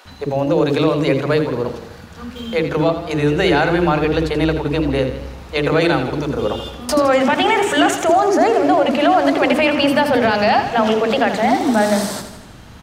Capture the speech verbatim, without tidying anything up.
இப்போ வந்து ஒரு கிலோ வந்து எட்டு ரூபாய்க்கு கொடுக்குறோம். எட்டு ரூபா இது வந்து யாருமே மார்க்கெட்டில் சென்னையில் கொடுக்க முடியாது. எட்டு ரூபாய்க்கு நாங்கள் கொடுத்துட்ருக்குறோம். ஸோ இது பார்த்தீங்கன்னா இது ஃபுல்லாக ஸ்டோன்ஸு. இது வந்து ஒரு கிலோ வந்து டுவெண்ட்டி ஃபைவ் ருபீஸ் தான் சொல்கிறாங்க. நான் உங்களுக்கு கொட்டி காட்டுறேன் பாருங்கள்.